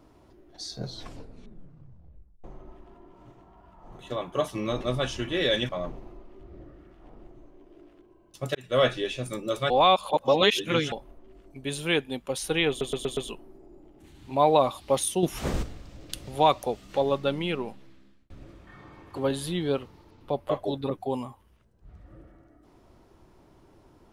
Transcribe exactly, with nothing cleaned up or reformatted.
СС. Хилам, просто назначь людей, и они по нам. Смотрите, давайте, я сейчас назначу... Малах, малыш, безвредный по срезу, Малах по Суфу, Вако по Ладомиру, Квазивер по Пуку Дракона.